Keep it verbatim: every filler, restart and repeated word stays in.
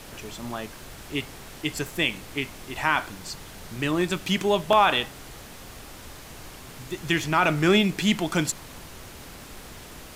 I'm like, it it's a thing. It it happens. Millions of people have bought it. There's not a million people cons-